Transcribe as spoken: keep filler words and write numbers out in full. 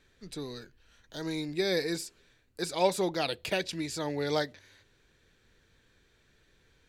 to it. I mean, yeah, it's it's also got to catch me somewhere. Like